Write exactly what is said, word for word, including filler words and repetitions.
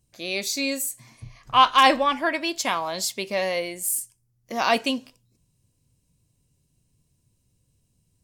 She's... I, I want her to be challenged because I think...